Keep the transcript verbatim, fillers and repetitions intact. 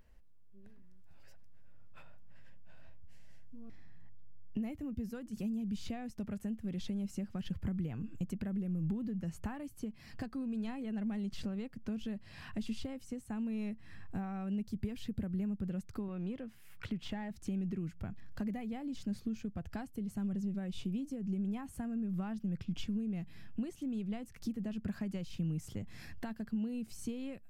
На этом эпизоде я не обещаю стопроцентного решения всех ваших проблем. Эти проблемы будут до старости. Как и у меня, я нормальный человек, и тоже ощущаю все самые э, накипевшие проблемы подросткового мира, включая в теме дружба. Когда я лично слушаю подкасты или саморазвивающие видео, для меня самыми важными, ключевыми мыслями являются какие-то даже проходящие мысли, так как мы все